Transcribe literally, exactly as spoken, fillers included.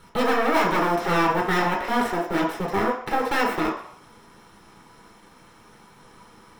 Even you are getting tired without your patience makes you do. Confess it.